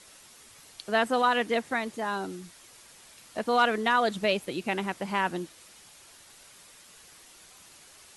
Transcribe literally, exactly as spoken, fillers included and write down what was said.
that's a lot of different, um, that's a lot of knowledge base that you kind of have to have. And